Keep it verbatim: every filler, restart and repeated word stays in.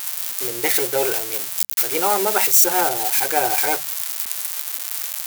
من داخل الدولة الألماني، فدي نوعا ما بحسها حاجة حاجة